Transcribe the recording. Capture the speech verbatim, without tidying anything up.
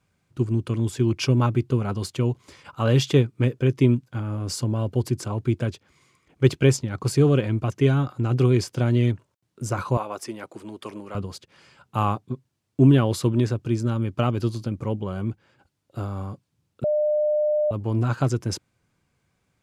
tú vnútornú silu, čo má byť tou radosťou. Ale ešte me, predtým uh, som mal pocit sa opýtať, veď presne, ako si hovorí empatia, na druhej strane zachovávať si nejakú vnútornú radosť. A u mňa osobne sa priznám, je práve toto ten problém, uh, lebo nachádzať ten